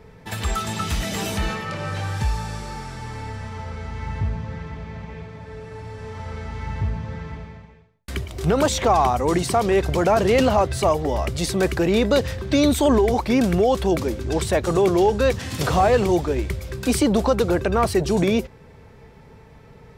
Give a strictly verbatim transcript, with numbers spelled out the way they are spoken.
नमस्कार। ओडिशा में एक बड़ा रेल हादसा हुआ जिसमें करीब तीन सौ लोगों की मौत हो गई और सैकड़ों लोग घायल हो गए। इसी दुखद घटना से जुड़ी